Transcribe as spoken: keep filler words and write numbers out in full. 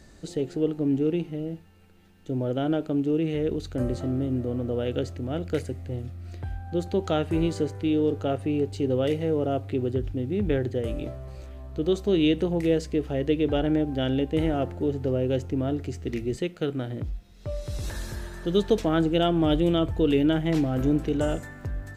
Sexual कमजोरी है, जो मर्दाना कमजोरी है, उस कंडीशन में इन दोनों दवाई का इस्तेमाल कर सकते हैं। दोस्तों काफ़ी ही सस्ती और काफ़ी अच्छी दवाई है और आपके बजट में भी बैठ जाएगी। तो दोस्तों ये तो हो गया इसके फ़ायदे के बारे में। अब जान लेते हैं आपको इस दवाई का इस्तेमाल किस तरीके से करना है। तो दोस्तों पाँच ग्राम माजून आपको लेना है। माजून तिला